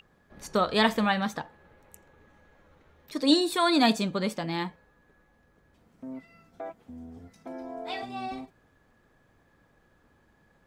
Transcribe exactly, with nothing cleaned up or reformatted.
ちょっとやらせてもらいました。ちょっと印象にないチンポでしたね。はい、おいでー。